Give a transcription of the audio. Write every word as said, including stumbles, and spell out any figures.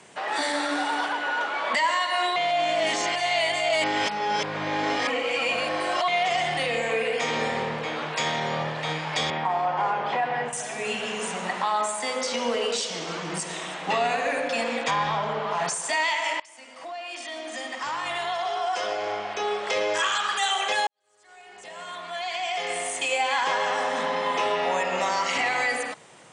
Situations, working out our sex equations, and I know I'm no Nostradamus, yeah. When my hair is